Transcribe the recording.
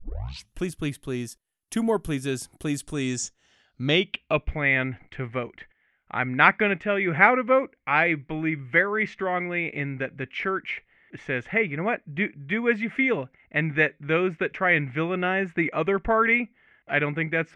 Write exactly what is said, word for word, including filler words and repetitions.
Please, please, please. Two more pleases. Please, please. Make a plan to vote. I'm not going to tell you how to vote. I believe very strongly in that the church says, hey, you know what? Do do as you feel. And that those that try and villainize the other party, I don't think that's